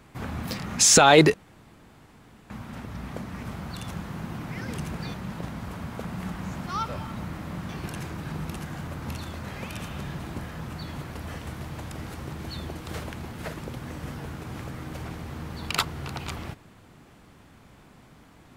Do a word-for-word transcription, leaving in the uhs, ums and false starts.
Side.